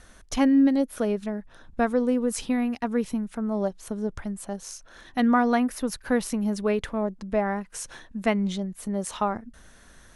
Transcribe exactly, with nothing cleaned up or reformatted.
Ten minutes later, Beverly was hearing everything from the lips of the princess, and Marlanx was cursing his way toward the barracks, vengeance in his heart.